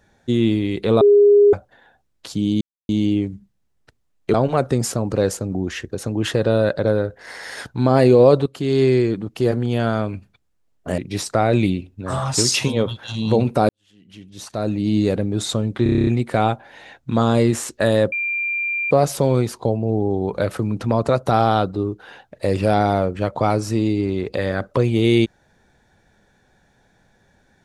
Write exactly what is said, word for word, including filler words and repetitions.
E ela que dá uma atenção para essa angústia, que essa angústia era, era maior do que, do que a minha é, de estar ali, né? Ah, Eu tinha sim. vontade de, de estar ali, era meu sonho clinicar, mas é, situações como é, fui muito maltratado, é, já, já quase é, apanhei